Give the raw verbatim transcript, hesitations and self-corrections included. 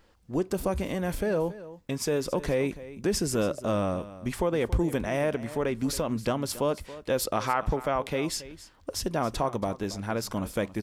with the fucking N F L and says, okay, this is a, uh, before they approve an ad or before they do something dumb as fuck, that's a high profile case, let's sit down and talk about this and how this is going to affect this